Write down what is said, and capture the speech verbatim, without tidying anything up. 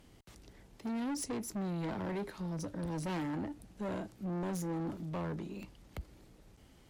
The United States media already calls Razan the Muslim Barbie.